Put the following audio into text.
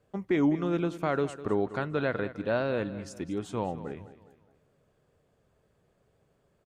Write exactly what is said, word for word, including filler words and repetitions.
Rompe uno de los faros provocando la retirada del misterioso hombre.